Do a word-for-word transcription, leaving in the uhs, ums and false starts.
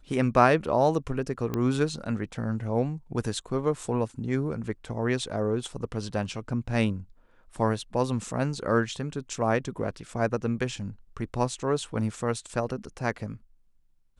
He imbibed all the political ruses and returned home with his quiver full of new and victorious arrows for the presidential campaign, for his bosom friends urged him to try to gratify that ambition, preposterous when he first felt it attack him.